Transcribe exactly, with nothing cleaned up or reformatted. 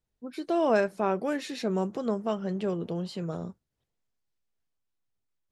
不知道哎，法棍是什么？不能放很久的东西吗？